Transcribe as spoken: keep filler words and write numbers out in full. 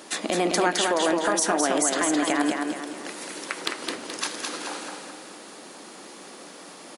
in intellectual and personal ways time and again.